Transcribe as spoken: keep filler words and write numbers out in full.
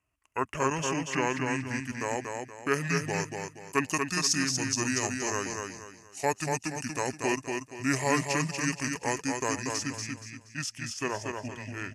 اٹھارہ سو چار میں یہ کتاب پہلی بار کلکتے سے منظر عام پر آئی۔ خاتمۃ الکتاب پر نہال چند کی قطعات تاریخ سے بھی اس کی صراحت ہوتی ہے۔